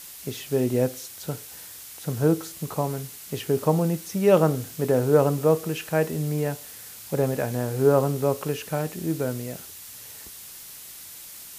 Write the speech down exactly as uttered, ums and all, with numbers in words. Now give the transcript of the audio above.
Ich will jetzt zu, zum Höchsten kommen. Ich will kommunizieren mit der höheren Wirklichkeit in mir oder mit einer höheren Wirklichkeit über mir.